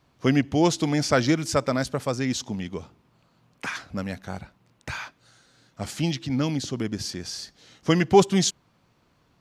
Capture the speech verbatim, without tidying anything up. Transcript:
Foi-me posto o mensageiro de Satanás para fazer isso comigo. Ó. Tá, na minha cara. Tá. A fim de que não me ensoberbecesse. Foi-me posto um